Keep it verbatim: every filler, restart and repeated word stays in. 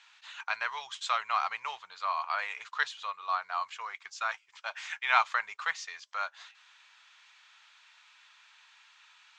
And they're all so nice. I mean, Northerners are. I mean, if Chris was on the line now, I'm sure he could say, but you know how friendly Chris is. But